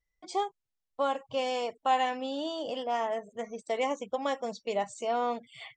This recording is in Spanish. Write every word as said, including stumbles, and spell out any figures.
mucho porque para mí las, las historias así como de conspiración,